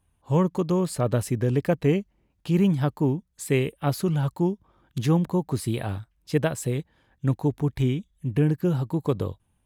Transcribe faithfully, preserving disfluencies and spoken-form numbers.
ᱦᱚᱲ ᱠᱚᱫᱚ ᱥᱟᱫᱟᱥᱤᱫᱟᱹ ᱞᱮᱠᱟᱛᱮ ᱠᱤᱨᱤᱧ ᱦᱟᱠᱩ ᱥᱮ ᱟᱹᱥᱩᱞ ᱦᱟᱠᱩ ᱡᱚᱢ ᱠᱚ ᱠᱩᱥᱤᱭᱟᱜᱼᱟ ᱾ ᱪᱮᱫᱟᱜ ᱥᱮ ᱱᱩᱠᱩ ᱯᱩᱴᱷᱤ ᱰᱟᱹᱲᱠᱟᱹ ᱦᱟᱠᱩ ᱠᱚᱫᱚ